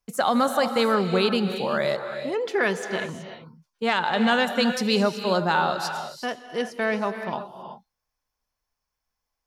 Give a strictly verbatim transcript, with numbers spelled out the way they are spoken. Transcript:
It's almost like they were waiting for it. Interesting. Yeah, another thing to be hopeful about. That is very hopeful.